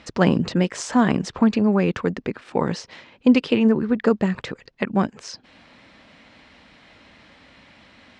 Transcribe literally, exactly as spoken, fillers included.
explained to make signs pointing away toward the big forest, indicating that we would go back to it at once.